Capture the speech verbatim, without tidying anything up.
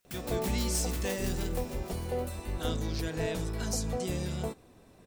Publicitaire, un rouge à lèvres incendiaire.